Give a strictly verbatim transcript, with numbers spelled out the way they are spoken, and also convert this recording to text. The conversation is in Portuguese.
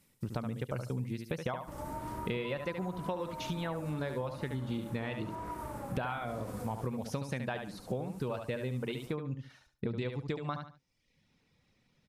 justamente para ser um dia especial. E até como tu falou que tinha um negócio ali de, né, de dar uma promoção sem dar desconto, eu até lembrei que eu, eu devo ter uma